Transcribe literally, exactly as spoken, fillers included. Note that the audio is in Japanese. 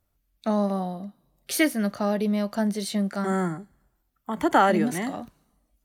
ああ、季節の変わり目を感じる瞬間うん。あ、多々ありまあるよすね。か？